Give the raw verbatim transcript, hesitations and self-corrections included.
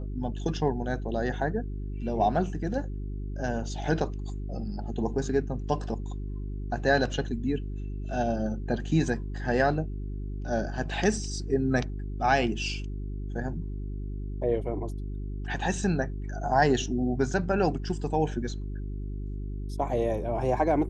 ما بتاخدش هرمونات ولا اي حاجه، لو عملت كده آه، صحتك آه، هتبقى كويسه جدا، طاقتك هتعلى بشكل كبير، آه، تركيزك هيعلى، آه، هتحس انك عايش، فاهم؟ ايوه فاهم قصدك. هتحس انك عايش، وبالذات بقى لو بتشوف تطور في جسمك. صح، هي هي حاجه عامه